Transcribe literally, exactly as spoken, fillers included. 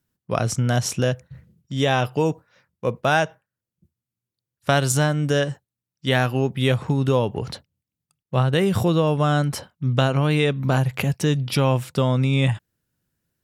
و از نسل یعقوب و بعد فرزند یعقوب یهودا بود. وعده خداوند برای برکت جاودانی